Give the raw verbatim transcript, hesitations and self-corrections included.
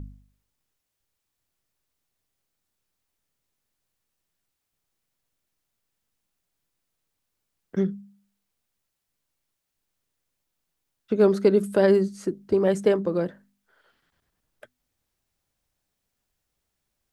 Digamos que ele faz, tem mais tempo agora.